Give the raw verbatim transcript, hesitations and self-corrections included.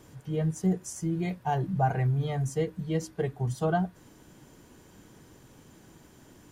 Tiense sigue al Barremiense y es precursora